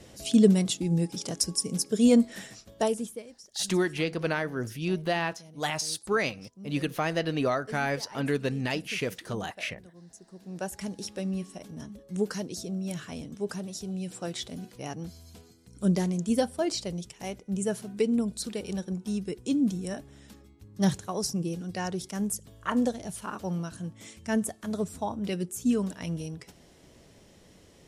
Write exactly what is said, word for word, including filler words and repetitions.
viele Menschen wie möglich dazu zu inspirieren, bei sich selbst. Stuart, Jacob and I reviewed that last spring, and you can find that in the archives under the Night Shift Collection. Zu gucken, was kann ich bei mir verändern? Wo kann ich in mir heilen? Wo kann ich in mir vollständig werden? Und dann in dieser Vollständigkeit, in dieser Verbindung zu der inneren Liebe in dir nach draußen gehen und dadurch ganz andere Erfahrungen machen, ganz andere Formen der Beziehung eingehen können.